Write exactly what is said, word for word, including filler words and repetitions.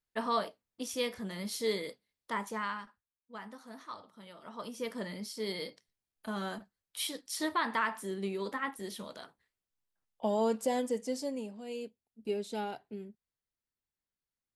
然后一些可能是大家玩得很好的朋友，然后一些可能是呃吃吃饭搭子、旅游搭子什么的。哦，这样子就是你会，比如说，嗯。